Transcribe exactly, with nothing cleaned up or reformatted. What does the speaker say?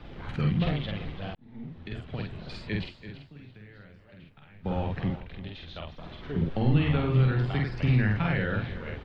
The money that is pointless. It's it's there as an eyeball condition. Only those that are sixteen or higher